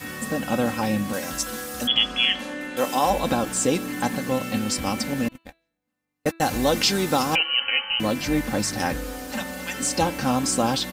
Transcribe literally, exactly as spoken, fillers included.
than other high-end brands. And they're all about safe, ethical, and responsible manufacturing. Get that luxury vibe, luxury price tag. Wins dot com slash